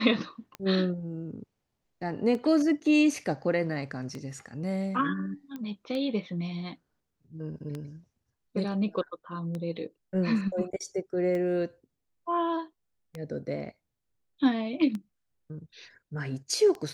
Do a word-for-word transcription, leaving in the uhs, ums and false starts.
ありがとう。うん。だ猫好きしか来れない感じですかあね。あ、めっちゃいいですね。うんうん。で、それは猫と戯れる。うん、添い寝してくれるわあ。宿で。はい。うん。ま、いちおく